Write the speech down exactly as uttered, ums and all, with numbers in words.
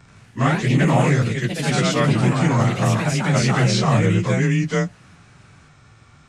ma anche di memoria, perché tutti gli esseri continuano a, a ripensare alle proprie vite